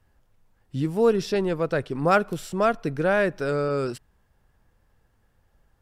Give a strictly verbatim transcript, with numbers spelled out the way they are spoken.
Его решение в атаке. Маркус Смарт играет... Э,